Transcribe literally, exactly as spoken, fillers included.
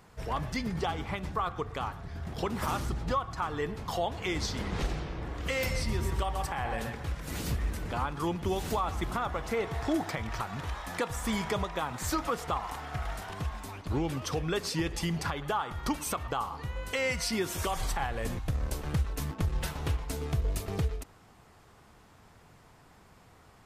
ความยิ่งใหญ่แห่งปรากฏการณ์ค้นหาสุดยอดทาเลนต์ของเอเชีย Asia's Got Talent การรวมตัวกว่าสิบห้าประเทศผู้แข่งขันกับสี่กรรมการซูเปอร์สตาร์ร่วมชมและเชียร์ทีมไทยได้ทุกสัปดาห์ Asia's Got Talent